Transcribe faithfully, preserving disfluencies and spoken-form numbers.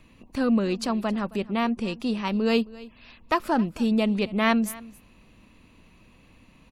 Thơ mới trong văn học Việt Nam thế kỷ hai mươi. Tác phẩm Thi nhân Việt Nam.